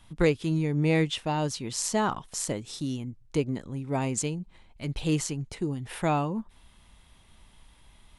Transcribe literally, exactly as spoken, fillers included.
"Breaking your marriage vows yourself," said he, indignantly rising and pacing to and fro.